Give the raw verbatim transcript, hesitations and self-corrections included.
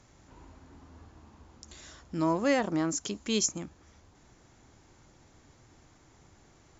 новые армянские песни